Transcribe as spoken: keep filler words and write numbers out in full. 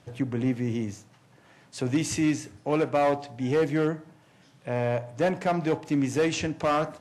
that you believe he is. So this is all about behavior. Uh, then come the optimization part.